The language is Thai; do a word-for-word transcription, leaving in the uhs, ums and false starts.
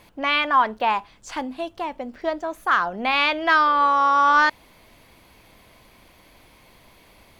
แน่นอนแกฉันให้แกเป็นเพื่อนเจ้าสาวแน่นอน